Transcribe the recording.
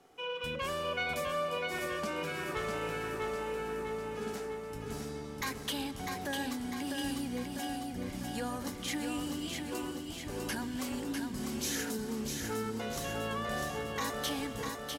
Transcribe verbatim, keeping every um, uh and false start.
I can't believe it. You're a dream coming, coming true. I can't, I can't.